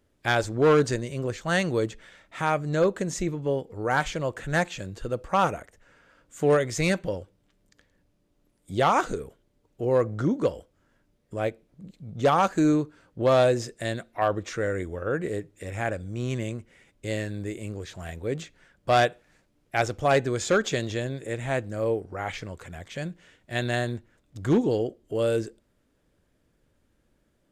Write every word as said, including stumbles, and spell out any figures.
as words in the English language have no conceivable rational connection to the product. For example, Yahoo or Google. Like Yahoo was an arbitrary word. It, it had a meaning in the English language, but as applied to a search engine, it had no rational connection. And then Google was